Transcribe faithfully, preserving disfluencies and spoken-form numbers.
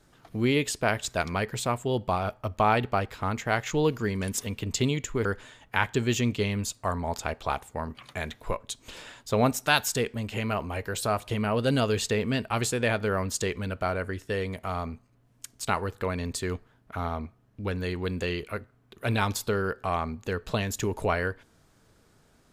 We expect that Microsoft will ab- abide by contractual agreements and continue to ensure Activision games are multi-platform, end quote. So once that statement came out, Microsoft came out with another statement. Obviously, they had their own statement about everything. Um, it's not worth going into um, when they when they uh, announced their um, their plans to acquire